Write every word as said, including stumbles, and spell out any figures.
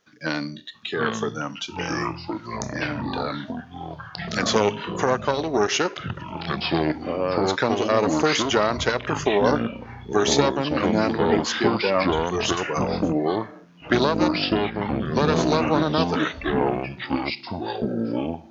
and care for them today. And um, and so for our call to worship, uh, this comes out of First John chapter four, verse seven, and then we're going to skip down to verse twelve. Beloved, let us love one another.